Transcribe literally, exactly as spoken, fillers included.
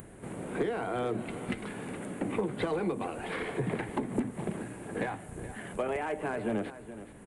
Yeah, uh, oh, tell him about it. Yeah. Well, the I T A R's been a